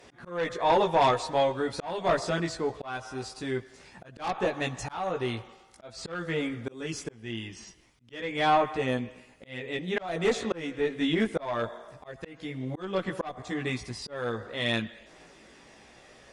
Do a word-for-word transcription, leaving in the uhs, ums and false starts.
Encourage all of our small groups, all of our Sunday school classes to adopt that mentality of serving the least of these, getting out and, and, and you know, initially the, the youth are, are thinking we're looking for opportunities to serve, and